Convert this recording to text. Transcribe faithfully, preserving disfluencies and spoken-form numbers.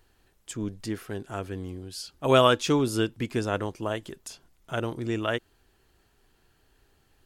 two different avenues. Well, I chose it because I don't like it. I don't really like